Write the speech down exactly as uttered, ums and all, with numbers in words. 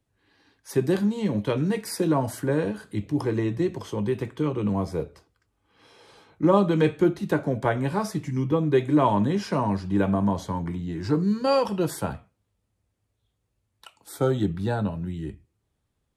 Ces derniers ont un excellent flair et pourraient l'aider pour son détecteur de noisettes. « L'un de mes petits t'accompagnera si tu nous donnes des glands en échange, » dit la maman sanglier. « Je meurs de faim. » Feuille est bien ennuyée.